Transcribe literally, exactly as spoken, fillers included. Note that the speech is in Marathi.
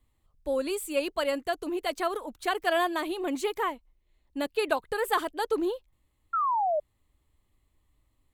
पोलीस येईपर्यंत तुम्ही त्याच्यावर उपचार करणार नाही म्हणजे काय? नक्की डॉक्टरच आहात ना तुम्ही?